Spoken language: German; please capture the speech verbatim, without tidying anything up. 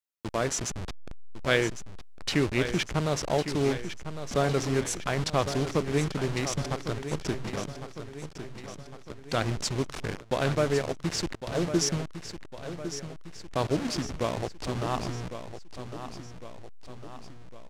Du weißt es nicht. Weil theoretisch kann das auch so sein, dass ihr jetzt einen Tag so verbringt und den nächsten Tag dann trotzdem wieder dahin zurückfällt. Vor allem, weil wir ja auch nicht so genau wissen, warum sie überhaupt so nah sind.